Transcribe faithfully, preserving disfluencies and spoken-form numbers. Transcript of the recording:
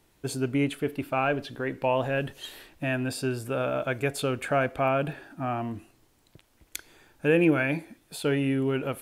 This is the B H fifty-five. It's a great ball head. And this is the a Getzo tripod. Um, but anyway, so you would, uh,